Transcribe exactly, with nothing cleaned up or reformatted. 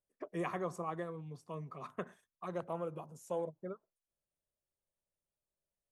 هي حاجه بصراحه جايه من المستنقع. حاجه اتعملت بعد الثوره كده.